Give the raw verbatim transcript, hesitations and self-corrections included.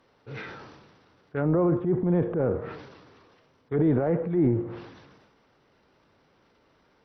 The Honorable Chief Minister very rightly